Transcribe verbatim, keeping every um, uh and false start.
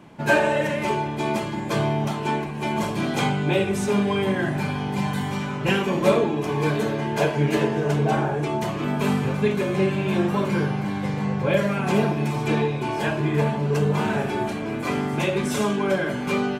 Hey! Maybe somewhere down the road at the end of the line, you'll think of me and wonder where I am these days at the end of the line. Maybe somewhere